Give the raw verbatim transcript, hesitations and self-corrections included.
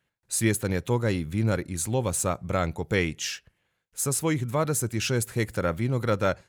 Svjestan je toga i vinar iz Lovasa Branko Pejić. Sa svojih dvadeset šest hektara vinograda